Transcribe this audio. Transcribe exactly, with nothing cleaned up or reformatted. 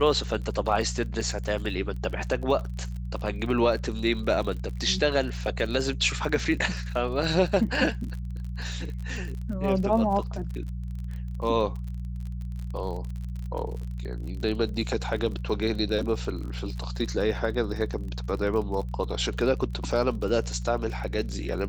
دراسة، فانت طب عايز تدرس هتعمل ايه؟ ما انت محتاج وقت، طب هتجيب الوقت منين بقى؟ ما انت بتشتغل، فكان لازم تشوف حاجة فيه. هي الموضوع بتبقى الضغط معقد. كده. اه اه اه يعني دايما دي كانت حاجة بتواجهني دايما في ال- في التخطيط لأي حاجة، إن هي كانت بتبقى دايما معقدة. عشان كده كنت فعلا بدأت أستعمل حاجات زي يعني